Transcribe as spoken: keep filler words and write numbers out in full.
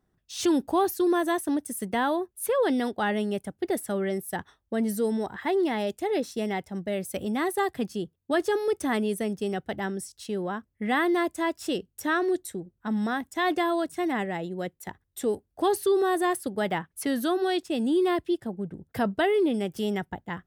Shin ko su ma za su mutu su dawo? Sai wannan ƙwaron ya tafi da saurinsa. Wani zomo a hanya ya tare shi yana tambayarsa, ina za ka je? Wajen mutane zan je na faɗa musu cewa rana ta ce ta mutu amma ta dawo tana rayuwarta. To, ko su ma za su gwada? Sai zomo ya ce, ni na fi ka gudu, ka bar ni na je na faɗa.